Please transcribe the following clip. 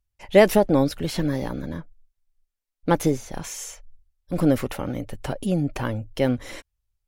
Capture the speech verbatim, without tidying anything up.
Rädd för att någon skulle känna igen henne. Mattias. Hon kunde fortfarande inte ta in tanken